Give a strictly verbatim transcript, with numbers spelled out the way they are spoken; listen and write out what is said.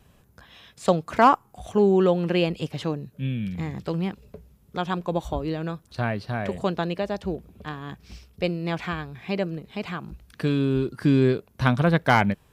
สงเคราะห์ครูโรงเรียนเอกชนอ่าตรงเนี้ยเราทำกบข.อยู่แล้วเนาะใช่ใช่ทุกคนตอนนี้ก็จะถูกอ่าเป็นแนวทางให้ดำเนินให้ทำคือคือทางข้าราชการเนี่ย